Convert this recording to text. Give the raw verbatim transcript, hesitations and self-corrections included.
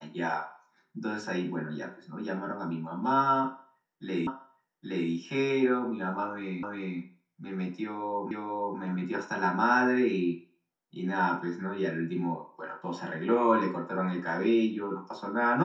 Ya. Entonces ahí, bueno, ya, pues, ¿no? Llamaron a mi mamá, le dijeron, mi mamá me, me, me metió, yo- me metió hasta la madre y, y nada, pues, ¿no? Y al último, bueno, todo se arregló, le cortaron el cabello, no pasó nada,